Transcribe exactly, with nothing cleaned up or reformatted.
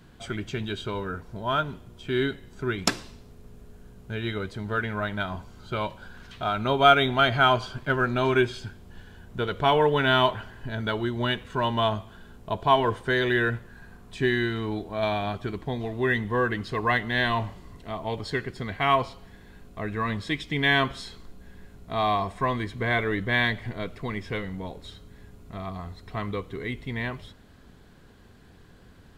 Actually changes over. One, two, three. There you go. It's inverting right now. So uh, nobody in my house ever noticed that the power went out and that we went from a, a power failure to uh, to the point where we're inverting. So right now, uh, all the circuits in the house are drawing sixteen amps uh, from this battery bank at twenty-seven volts. Uh, it's climbed up to eighteen amps.